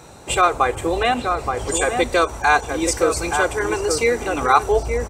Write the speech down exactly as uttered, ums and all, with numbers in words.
Shot by Toolman, Shot by Toolman, which I picked up at the East Coast Slingshot Tournament this year in the raffle.